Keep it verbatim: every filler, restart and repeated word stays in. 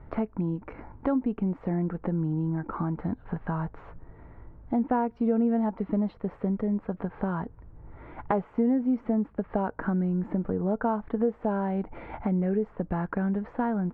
Technique. Don't be concerned with the meaning or content of the thoughts. In fact, you don't even have to finish the sentence of the thought. As soon as you sense the thought coming, simply look off to the side and notice the background of silence